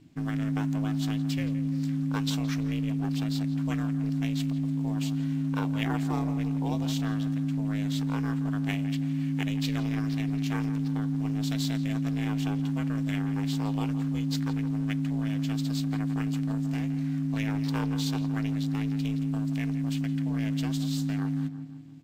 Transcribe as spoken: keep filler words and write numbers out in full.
I'm writing about the website too, on social media websites like Twitter and Facebook, of course. Uh, we are following all the stars of Victorious on our Twitter page at A T W Entertainment. Jonathan Clark, when, as I said the other day, I was on Twitter there, and I saw a lot of tweets coming from Victoria Justice about her friend's birthday. Leon Thomas celebrating his nineteenth birthday, and of course Victoria Justice there.